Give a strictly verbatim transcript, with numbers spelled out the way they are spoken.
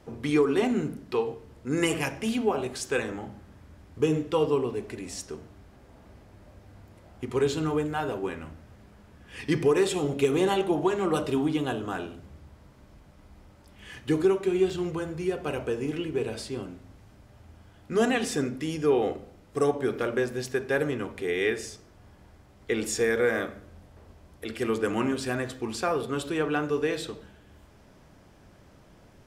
violento, negativo al extremo, ven todo lo de Cristo. Y por eso no ven nada bueno. Y por eso, aunque ven algo bueno, lo atribuyen al mal. Yo creo que hoy es un buen día para pedir liberación. No en el sentido propio, tal vez, de este término, que es el ser, el que los demonios sean expulsados. No estoy hablando de eso.